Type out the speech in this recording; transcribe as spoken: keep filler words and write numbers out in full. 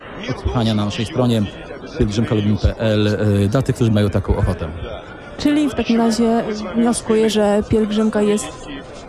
odsłuchania na naszej stronie pielgrzymka lublin kropka p l dla tych, którzy mają taką ochotę. Czyli w takim razie wnioskuję, że pielgrzymka jest